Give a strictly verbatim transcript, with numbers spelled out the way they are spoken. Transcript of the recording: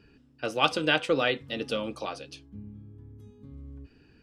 Has lots of natural light and its own closet.